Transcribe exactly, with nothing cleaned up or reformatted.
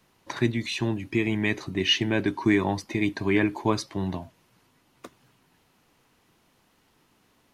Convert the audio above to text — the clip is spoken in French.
Réduction du périmètre des schémas de cohérence territoriale correspondants.